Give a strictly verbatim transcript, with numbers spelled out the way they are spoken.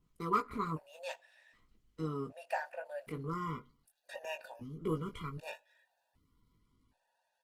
แต่ว่าคราวนี้เนี่ยเออมีการประเมินกันว่าคะแนนของโดนัลด์ทรัมป์เนี่ย